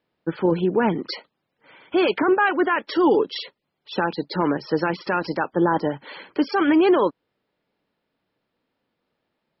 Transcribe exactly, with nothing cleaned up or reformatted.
before he went. "Here, come back with that torch," shouted Thomas as I started up the ladder. "There's something in all